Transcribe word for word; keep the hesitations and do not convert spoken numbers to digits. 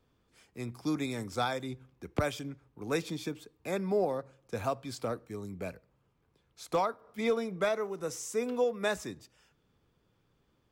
including anxiety, depression, relationships, and more to help you start feeling better. Start feeling better with a single message.